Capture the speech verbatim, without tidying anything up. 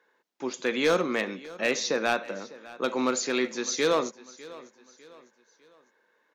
Posteriorment a eixa data, la comercialització dels